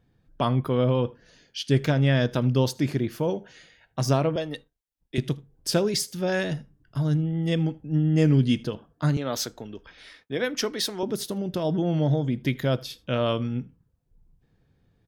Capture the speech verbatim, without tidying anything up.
punkového štekania, je tam dosť tých riffov a zároveň je to celistvé, ale ne, nenudí to ani na sekundu. Neviem, čo by som vôbec tomuto albumu mohol vytýkať. Um,